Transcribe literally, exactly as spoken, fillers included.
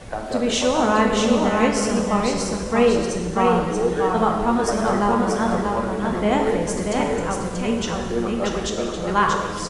To be sure, I believe there is some parcels of phrases and phrases about promising to love one another and therefore to detect out of nature that which they lack.